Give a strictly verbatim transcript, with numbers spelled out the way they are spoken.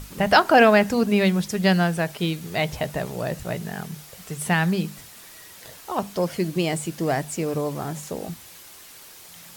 Tehát akarom-e tudni, hogy most ugyanaz, aki egy hete volt, vagy nem? Tehát, hogy számít? Attól függ, milyen szituációról van szó.